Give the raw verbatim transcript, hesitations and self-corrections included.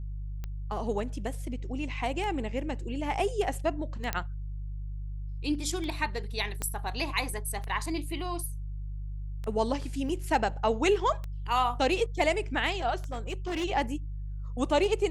آه، هو أنتِ بس بتقولي الحاجة من غير ما تقولي لها أي أسباب مقنعة. أنتِ شو اللي حببِك يعني في السفر؟ ليه عايزة تسافري؟ عشان الفلوس؟ والله في مية سبب، أولهم آه. طريقة كلامِك معايا أصلًا، إيه الطريقة دي؟ وطريقة